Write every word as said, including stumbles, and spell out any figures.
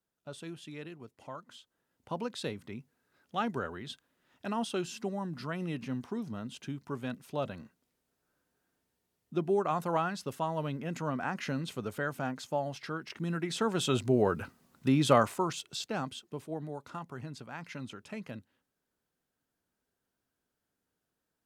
associated with parks, public safety, libraries, and also storm drainage improvements to prevent flooding. The board authorized the following interim actions for the Fairfax Falls Church Community Services Board. These are first steps before more comprehensive actions are taken.